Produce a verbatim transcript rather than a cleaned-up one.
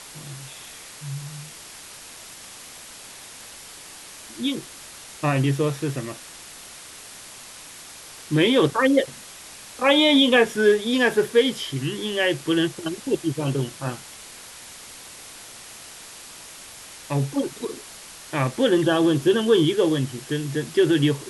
硬啊，你说是什么？没有单叶，单叶应该是应该是飞禽，应该不能算陆地上动物啊。哦，不不啊，不能这样问，只能问一个问题，真真就是你